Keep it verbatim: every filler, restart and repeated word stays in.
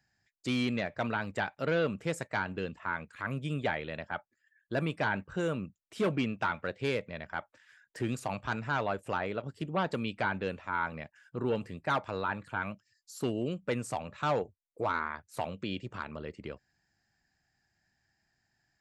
จีนเนี่ยกำลังจะเริ่มเทศกาลเดินทางครั้งยิ่งใหญ่เลยนะครับและมีการเพิ่มเที่ยวบินต่างประเทศเนี่ยนะครับถึง สองพันห้าร้อย ไฟลท์แล้วก็คิดว่าจะมีการเดินทางเนี่ยรวมถึง เก้าพัน ล้านครั้งสูงเป็นสองเท่ากว่าสองปีที่ผ่านมาเลยทีเดียว